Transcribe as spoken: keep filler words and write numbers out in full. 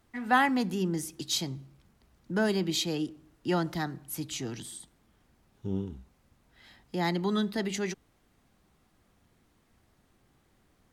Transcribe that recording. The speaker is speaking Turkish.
vermediğimiz için böyle bir şey, yöntem seçiyoruz. Hmm. Yani bunun tabii çocuk